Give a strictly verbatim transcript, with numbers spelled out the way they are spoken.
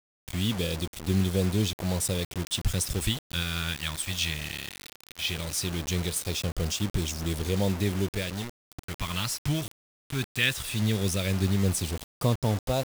Puis ben, depuis deux mille vingt-deux, j'ai commencé avec le petit Press Trophy euh, et ensuite j'ai, j'ai lancé le Jungle Strike Championship et je voulais vraiment développer à Nîmes, le Parnasse, pour peut-être finir aux arènes de Nîmes un de ces jours. Quand on passe